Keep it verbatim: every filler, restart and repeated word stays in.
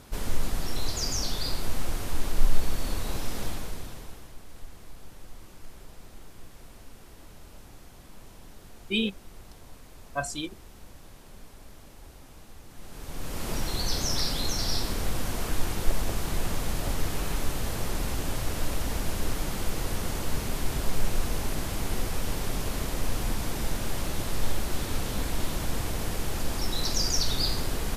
Sí, así.